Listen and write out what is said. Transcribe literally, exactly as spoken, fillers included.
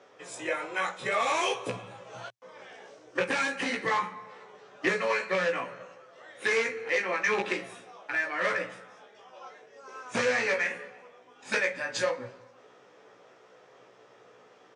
You see, I knock you out. The timekeeper, you know what's going on. See, you know, new kids, and I'm a running. So, you hear me? Select a jungle.